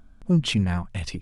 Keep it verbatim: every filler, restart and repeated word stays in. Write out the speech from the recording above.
Won't you now, Etty?